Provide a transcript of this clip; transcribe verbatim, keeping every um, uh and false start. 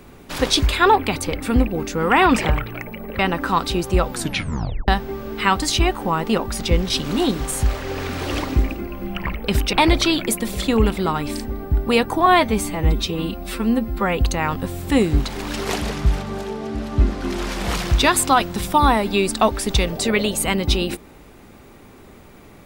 but she cannot get it from the water around her. Jenna can't use the oxygen. How does she acquire the oxygen she needs? If energy is the fuel of life, we acquire this energy from the breakdown of food. Just like the fire used oxygen to release energy